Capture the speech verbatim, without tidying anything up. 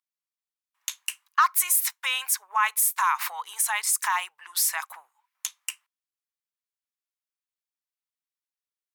Artist paints white star for inside sky blue circle.